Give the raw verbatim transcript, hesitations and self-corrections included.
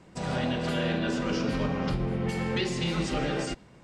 Keine Tränen des frischen Kunden. Bis hin zuletzt.